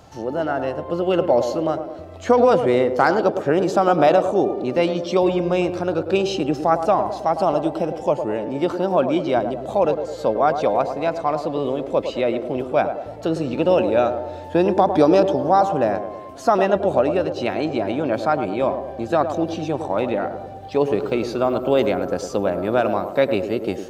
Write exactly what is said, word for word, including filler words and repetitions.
浮在那里，它不是为了保湿吗？缺过水，咱这个盆你上面埋的厚，你再一浇一闷，它那个根系就发胀，发胀了就开始破水，你就很好理解。你泡的手啊、脚啊，时间长了是不是容易破皮啊？一碰就坏，这个是一个道理啊。所以你把表面土挖出来，上面的不好的叶子剪一剪，用点杀菌药，你这样通气性好一点，浇水可以适当的多一点了，在室外，明白了吗？该给水给水。